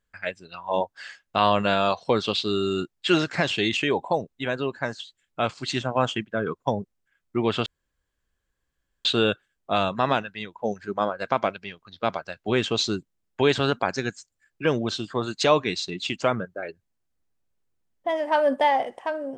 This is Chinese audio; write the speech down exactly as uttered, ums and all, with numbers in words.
孩子，然后然后呢，或者说是就是看谁谁有空，一般都是看呃夫妻双方谁比较有空。如果说呃妈妈那边有空就妈妈在，爸爸那边有空就爸爸在，不会说是不会说是把这个任务是说是交给谁去专门带的。但是他们带他们